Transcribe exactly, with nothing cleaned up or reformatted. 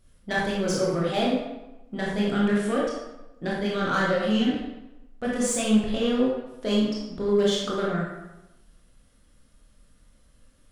Nothing was overhead, nothing underfoot, nothing on either hand, but the same pale, faint, bluish glimmer.